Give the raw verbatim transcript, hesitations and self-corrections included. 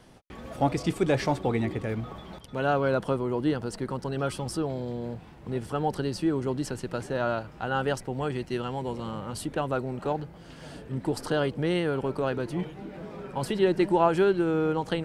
Franck, est-ce qu'il faut de la chance pour gagner un critérium? Voilà, ouais, la preuve aujourd'hui, hein, parce que quand on est malchanceux, on, on est vraiment très déçu. Et aujourd'hui, ça s'est passé à, à l'inverse pour moi. J'ai été vraiment dans un, un super wagon de corde, une course très rythmée, le record est battu. Ensuite, il a été courageux de l'entraîner